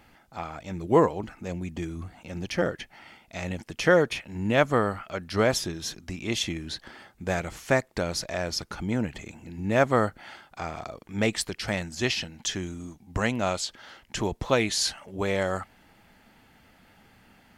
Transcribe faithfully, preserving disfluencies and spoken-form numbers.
uh, in the world than we do in the church. And if the church never addresses the issues that affect us as a community, never uh, makes the transition to bring us to a place where